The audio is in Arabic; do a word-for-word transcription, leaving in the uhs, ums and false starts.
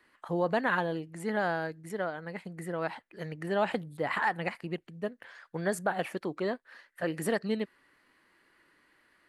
هو بنى على الجزيرة الجزيرة نجاح الجزيرة واحد، لأن الجزيرة واحد حقق نجاح كبير جدا والناس بقى عرفته وكده. فالجزيرة اتنين